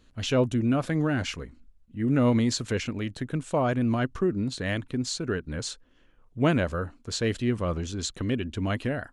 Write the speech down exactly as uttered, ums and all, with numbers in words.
I shall do nothing rashly. You know me sufficiently to confide in my prudence and considerateness whenever the safety of others is committed to my care.